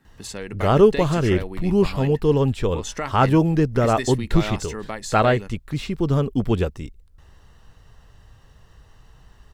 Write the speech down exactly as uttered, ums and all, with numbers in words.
গারো পাহাড়ের পুরো সমতল অঞ্চল হাজংদের দ্বারা অধ্যুষিত। তারা একটি কৃষিপ্রধান উপজাতি।